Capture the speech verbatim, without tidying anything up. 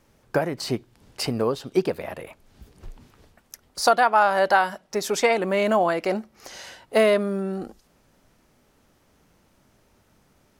gør det til, til noget, som ikke er hverdag. Så der var der det sociale med indover igen. Øhm